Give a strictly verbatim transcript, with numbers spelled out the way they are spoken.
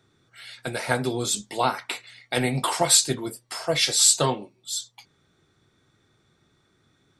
and the handle was black and encrusted with precious stones.